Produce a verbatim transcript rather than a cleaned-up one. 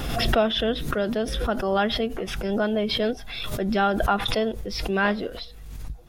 Exposures produce pathologic skin conditions without often risk measures.